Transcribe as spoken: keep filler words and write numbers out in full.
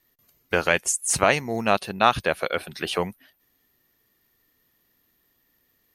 Bereits zwei Monate nach der Veröffentlichung